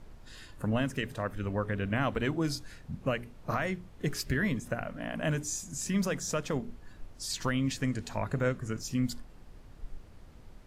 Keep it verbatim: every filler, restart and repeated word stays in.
from landscape photography to the work I did now. But it was like, I experienced that, man. And it's, it seems like such a strange thing to talk about, because it seems